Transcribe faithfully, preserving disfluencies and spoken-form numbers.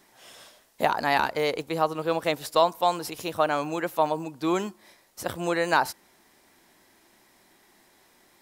Ja, nou ja, ik had er nog helemaal geen verstand van, dus ik ging gewoon naar mijn moeder van, wat moet ik doen? Zeg mijn moeder, nou...